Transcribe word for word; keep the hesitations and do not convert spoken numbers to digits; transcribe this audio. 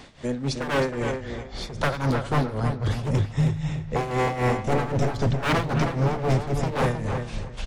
El míster eh, se está ganando el suelo, ¿eh? Porque eh, tiene veintidós titulares, lo tiene muy, muy difícil. Eh,